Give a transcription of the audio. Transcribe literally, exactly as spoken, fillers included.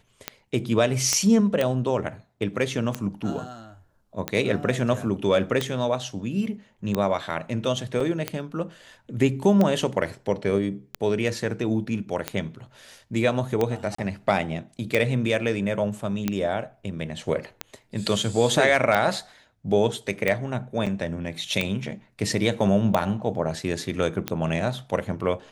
equivale siempre a un dólar. El precio no fluctúa. Ah, ¿Ok? El ah, precio no ya. fluctúa, el precio no va a subir ni va a bajar. Entonces, te doy un ejemplo de cómo eso, por, ej- por te doy- podría serte útil, por ejemplo. Digamos que vos estás en Ajá. España y querés enviarle dinero a un familiar en Venezuela. Entonces, vos Sí. agarrás, vos te creas una cuenta en un exchange, que sería como un banco, por así decirlo, de criptomonedas. Por ejemplo,